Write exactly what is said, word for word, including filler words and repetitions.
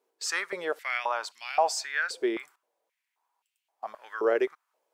saving your file as MilesCSV. I'm overwriting